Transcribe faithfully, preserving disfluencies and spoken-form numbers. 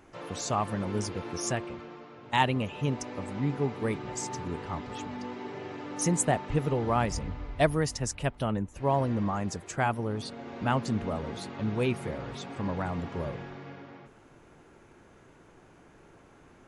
for Sovereign Elizabeth the Second, adding a hint of regal greatness to the accomplishment. Since that pivotal rising, Everest has kept on enthralling the minds of travelers, mountain dwellers, and wayfarers from around the globe.